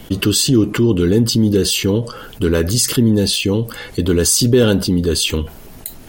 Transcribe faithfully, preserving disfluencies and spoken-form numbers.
gravite aussi autour de l'intimidation, de la discrimination et de la cyber-intimidation.